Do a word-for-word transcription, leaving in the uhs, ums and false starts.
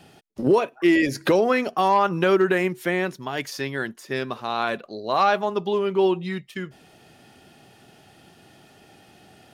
What is going on, Notre Dame fans? Mike Singer and Tim Hyde live on the Blue and Gold YouTube